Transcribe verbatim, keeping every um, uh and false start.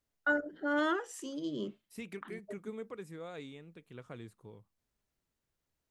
Ajá, sí. Sí, creo que, creo que me pareció ahí en Tequila, Jalisco.